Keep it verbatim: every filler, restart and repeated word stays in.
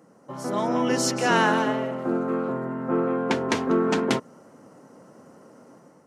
It's only sky.